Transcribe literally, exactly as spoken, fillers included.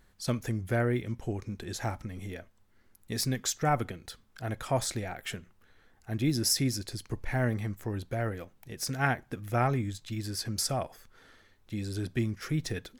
Something very important is happening here. It's an extravagant and a costly action, and Jesus sees it as preparing him for his burial. It's an act that values Jesus himself. Jesus is being treated